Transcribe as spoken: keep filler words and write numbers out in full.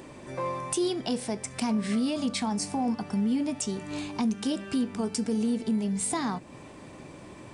Team effort can really transform a community and get people to believe in themselves.